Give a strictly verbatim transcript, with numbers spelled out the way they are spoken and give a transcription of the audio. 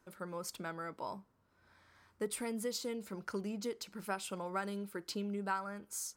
of her most memorable. The transition from collegiate to professional running for Team New Balance,